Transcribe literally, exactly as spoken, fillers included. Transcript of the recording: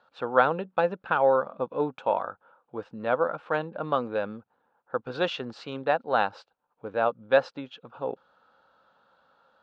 Surrounded by the power of Otar, with never a friend among them, her position seemed at last without vestige of hope.